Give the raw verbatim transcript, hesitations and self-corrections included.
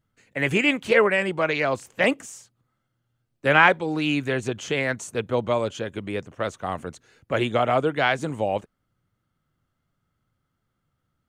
And if he didn't care what anybody else thinks, then I believe there's a chance that Bill Belichick could be at the press conference. But he got other guys involved.